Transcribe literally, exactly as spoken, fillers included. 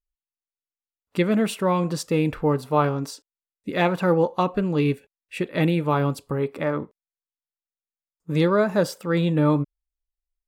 Given her strong disdain towards violence, the Avatar will up and leave should any violence break out. Lyra has three known